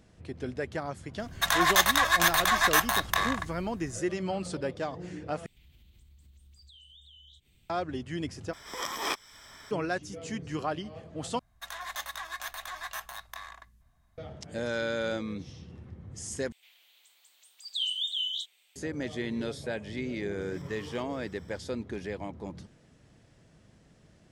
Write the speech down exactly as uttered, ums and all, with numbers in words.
qui est le Dakar africain. Aujourd'hui, en Arabie Saoudite, on retrouve vraiment des éléments de ce Dakar africain, les dunes, et cetera. Dans l'attitude du rallye, on sent... Euh, c'est... mais j'ai une nostalgie euh, des gens et des personnes que j'ai rencontrées.